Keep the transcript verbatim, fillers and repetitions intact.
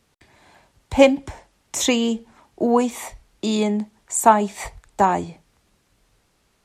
Pump, tri, wyth, un, saith, dau.